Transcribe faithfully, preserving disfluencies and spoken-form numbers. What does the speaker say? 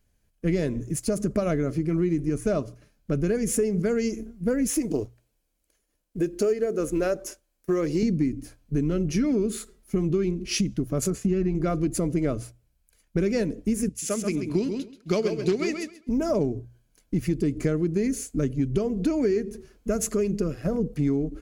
Again, it's just a paragraph. You can read it yourself. But the Rebbe is saying very, very simple. The Torah does not prohibit the non-Jews from doing shituf, associating God with something else. But again, is it something, something good? good? Go, Go and, and do, do it? it? No. If you take care with this, like you don't do it, that's going to help you